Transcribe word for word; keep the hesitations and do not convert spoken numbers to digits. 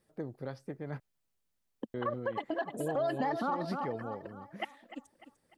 でも暮らしていけない。そうなの。正直思う。